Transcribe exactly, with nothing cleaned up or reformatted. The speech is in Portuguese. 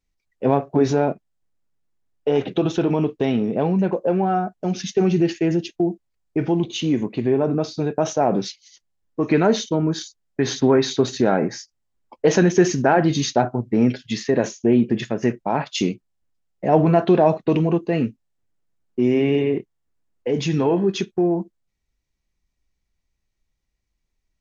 É uma coisa é, que todo ser humano tem. É um, nego- é uma, é um sistema de defesa, tipo, evolutivo, que veio lá dos nossos antepassados. Porque nós somos pessoas sociais. Essa necessidade de estar por dentro, de ser aceito, de fazer parte, é algo natural que todo mundo tem. E é de novo, tipo,